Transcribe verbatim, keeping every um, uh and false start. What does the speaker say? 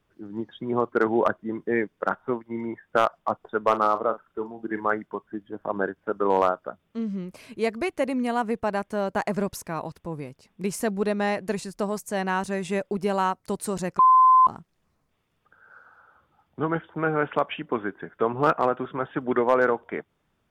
vnitřního trhu a tím i pracovní místa a třeba návrat k tomu, kdy mají pocit, že v Americe bylo lépe. Mm-hmm. Jak by tedy měla vypadat ta evropská odpověď, když se budeme držet toho scénáře, že udělá to, co řekl? No my jsme ve slabší pozici v tomhle, ale tu jsme si budovali roky.